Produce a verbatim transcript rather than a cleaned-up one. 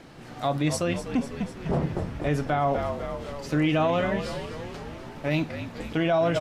obviously, is about three dollars. I think three dollars